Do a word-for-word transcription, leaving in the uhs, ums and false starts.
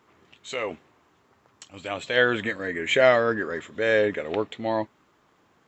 So I was downstairs getting ready to get a shower, get ready for bed, got to work tomorrow.